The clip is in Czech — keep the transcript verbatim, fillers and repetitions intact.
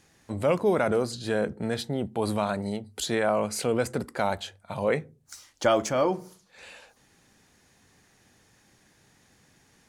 Velkou radost, že dnešní pozvání přijal Silvestr Tkáč. Ahoj. Čau, čau.